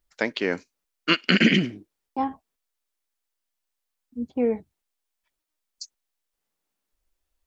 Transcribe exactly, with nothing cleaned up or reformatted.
Thank you. Yeah. Thank you.